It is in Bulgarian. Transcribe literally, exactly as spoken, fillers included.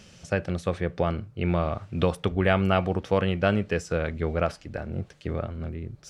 сайта на София План има доста голям набор отворени данни, те са географски данни, такива, нали,